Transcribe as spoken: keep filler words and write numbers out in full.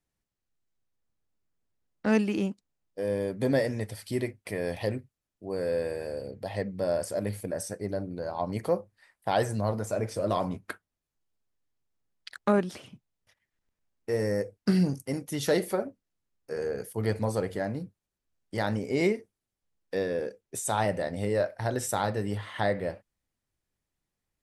قولي ايه. آه، بما إن تفكيرك آه، حلو، وبحب أسألك في الأسئلة العميقة، فعايز النهاردة أسألك سؤال عميق. قولي. آه، أنت شايفة آه، في وجهة نظرك يعني يعني إيه آه، السعادة؟ يعني هي هل السعادة دي حاجة